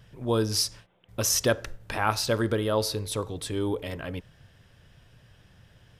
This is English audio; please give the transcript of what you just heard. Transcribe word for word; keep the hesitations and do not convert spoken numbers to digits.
was a step past everybody else in Circle two, and I mean,